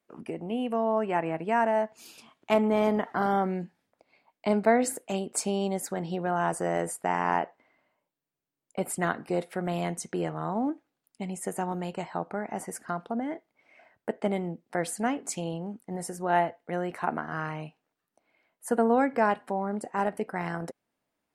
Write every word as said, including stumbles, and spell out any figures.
good and evil, yada, yada, yada. And then um, in verse eighteen is when he realizes that it's not good for man to be alone. And he says, I will make a helper as his complement. But then in verse nineteen, and this is what really caught my eye. So the Lord God formed out of the ground